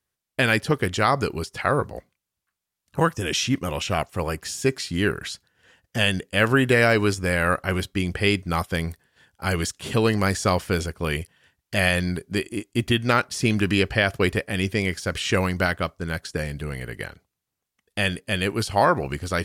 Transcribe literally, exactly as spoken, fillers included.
And I took a job that was terrible. I worked in a sheet metal shop for like six years. And every day I was there, I was being paid nothing. I was killing myself physically. And the, it did not seem to be a pathway to anything except showing back up the next day and doing it again. And and it was horrible because I